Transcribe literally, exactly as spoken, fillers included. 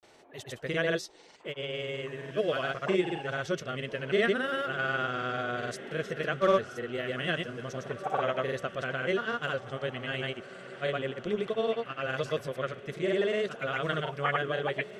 especiales. Eh, luego, a partir de las ocho también tendrían a las trece transportes del día de mañana, tendremos la parte de esta pasarela, a las nueve de mañana hay baile público, a las doce fuegos artificiales, a la una no continuará el baile